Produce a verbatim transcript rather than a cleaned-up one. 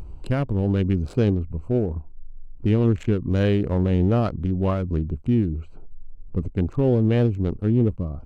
Capital may be the same as before. The ownership may or may not be widely diffused, but the control and management are unified.